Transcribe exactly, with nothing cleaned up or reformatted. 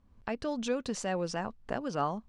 I told Joe to say I was out, that was all.